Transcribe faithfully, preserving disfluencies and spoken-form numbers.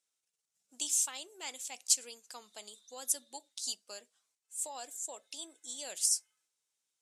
The Fine Manufacturing Company was a bookkeeper for fourteen years.